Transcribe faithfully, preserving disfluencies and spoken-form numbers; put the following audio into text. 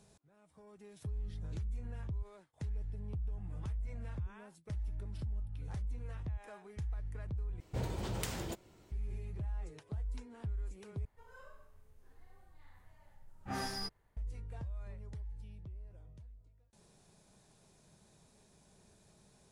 На входе слышно Едина, хуля ты не дома Мадина, у нас с братиком шмотки одинаковые подкрадули играет платина у него к тебе романтика.